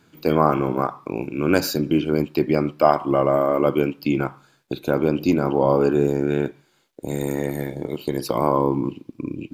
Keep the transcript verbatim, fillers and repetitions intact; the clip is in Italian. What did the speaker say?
mano, ma uh, non è semplicemente piantarla la, la piantina, perché la piantina può avere, eh, che ne so,